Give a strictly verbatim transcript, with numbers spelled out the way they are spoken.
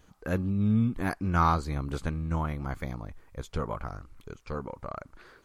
ad nauseum, just annoying my family. It's turbo time. It's turbo time.